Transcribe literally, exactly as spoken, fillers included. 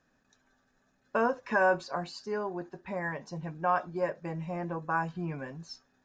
Both cubs are still with the parents and have not yet been handled by humans.